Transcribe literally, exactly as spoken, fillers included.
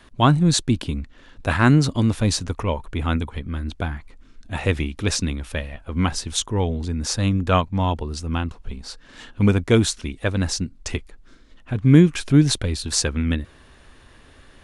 While he was speaking, the hands on the face of the clock behind the great man's back, a heavy, glistening affair of massive scrolls in the same dark marble as the mantelpiece, and with a ghostly, evanescent tick, had moved through the space of seven minutes.